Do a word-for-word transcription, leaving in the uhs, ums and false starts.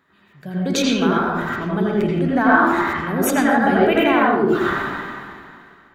గండు చీమ మమ్మల్ని తింటుందా, అనవసరంగా భయపెట్టావు.